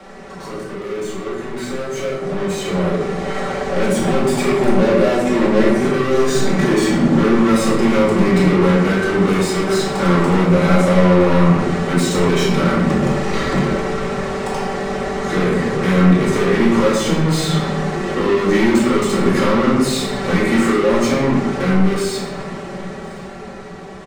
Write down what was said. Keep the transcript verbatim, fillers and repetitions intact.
It's important to take a wet after your leg for the race in case you really mess something up and need to get right back to the basics and avoid the half hour long installation time. Okay, and if there are any questions or reviews, post in the comments. Thank you for watching, and this